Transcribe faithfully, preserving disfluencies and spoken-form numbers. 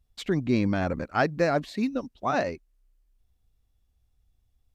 game out of it. I, I've seen them play.